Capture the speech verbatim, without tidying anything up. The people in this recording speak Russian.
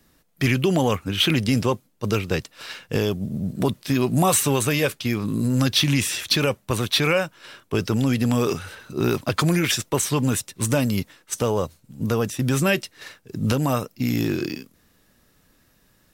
передумала, решили день-два подождать. Вот массово заявки начались вчера-позавчера, поэтому, ну, видимо, аккумулирующая способность зданий стала давать себе знать. Дома и